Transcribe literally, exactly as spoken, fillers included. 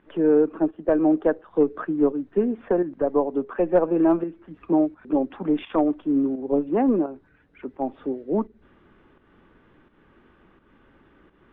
Euh, principalement quatre priorités. Celle d'abord de préserver l'investissement dans tous les champs qui nous reviennent. Je pense aux routes,